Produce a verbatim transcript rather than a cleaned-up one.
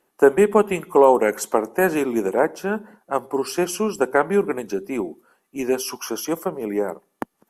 També pot incloure expertesa i lideratge en processos de canvi organitzatiu i de successió familiar.